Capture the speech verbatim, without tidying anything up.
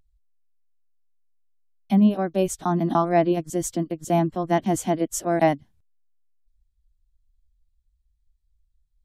Any or based on an already existent example that has had its or ed.